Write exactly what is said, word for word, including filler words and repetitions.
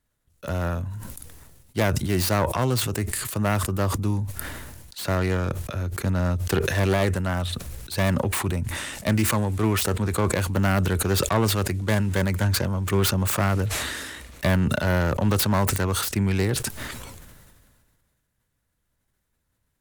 Uh, ja, je zou alles wat ik vandaag de dag doe, zou je uh, kunnen herleiden naar zijn opvoeding. En die van mijn broers, dat moet ik ook echt benadrukken. Dus alles wat ik ben, ben ik dankzij mijn broers en mijn vader. En uh, omdat ze me altijd hebben gestimuleerd.